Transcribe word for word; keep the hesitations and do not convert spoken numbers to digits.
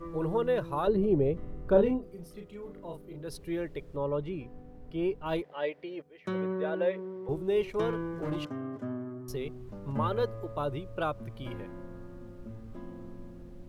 उन्होंने हाल ही में Kalinga institute of industrial technology के आई आई टी विश्वविद्यालय भुवनेश्वर, ओडिशा से मानद उपाधि प्राप्त की है।